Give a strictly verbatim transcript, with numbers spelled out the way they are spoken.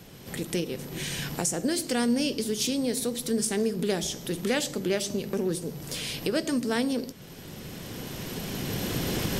критериев. А с одной стороны, изучение, собственно, самих бляшек, то есть бляшка, бляшни рознь. И в этом плане